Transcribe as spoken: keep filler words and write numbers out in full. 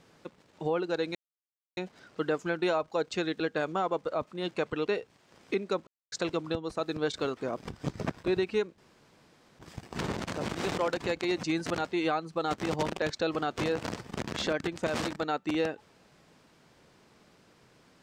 Hold करेंगे तो definitely आपको अच्छे रिटेल टाइम में आप अप, अपनी कैपिटल के इन टेक्सटाइल कंपनियों के साथ इन्वेस्ट कर सकते हैं आप। तो ये देखिए कंपनी के प्रोडक्ट क्या क्या, ये जीन्स बनाती है, यार्न्स बनाती है, होम टेक्सटाइल बनाती है, शर्टिंग फैब्रिक बनाती है,